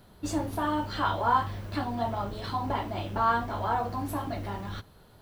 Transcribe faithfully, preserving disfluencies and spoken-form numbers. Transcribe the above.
ดิฉันทราบค่ะว่าทางโรงแรมเรามีห้องแบบไหนบ้างแต่ว่าเราต้องทราบเหมือนกันนะคะ